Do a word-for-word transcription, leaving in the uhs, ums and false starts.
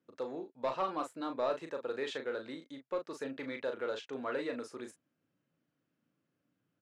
ಪರ್ವತವು ಬಹಾಮಾಸ್ನ ಬಾಧಿತ ಪ್ರದೇಶಗಳಲ್ಲಿ ಇಪ್ಪತ್ತು ಸೆಂಟಿಮೀಟರ್ಗಳಷ್ಟು ಮಳೆಯನ್ನು ಸುರಿಸಿ